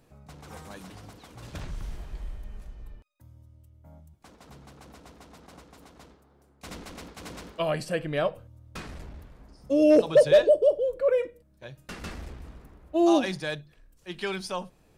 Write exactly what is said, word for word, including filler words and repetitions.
Lagi. Oh, he's taking me out. Oh, got him. Okay. Oh, he's dead. He killed himself.